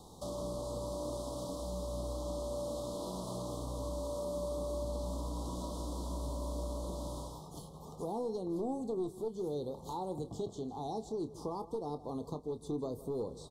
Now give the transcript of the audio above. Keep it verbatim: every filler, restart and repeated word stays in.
Rather than move the refrigerator out of the kitchen, I actually propped it up on a couple of two by fours.